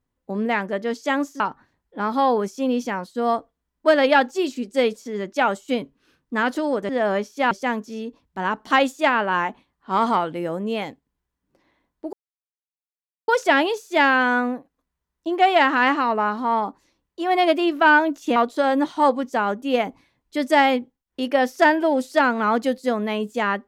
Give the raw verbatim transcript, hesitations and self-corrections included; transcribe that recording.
我们两个就相视，然后我心里想说，为了要汲取这一次的教训，拿出我的视而笑相机把它拍下来，好好留念。不过我想一想，应该也还好啦齁，因为那个地方前寮村后不着店，就在一个山路上，然后就只有那一家